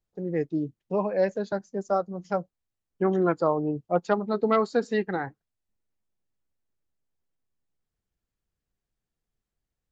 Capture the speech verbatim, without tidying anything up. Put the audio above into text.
नहीं रहती, तो ऐसे शख्स के साथ मतलब क्यों मिलना चाहोगी? अच्छा मतलब तुम्हें उससे सीखना है।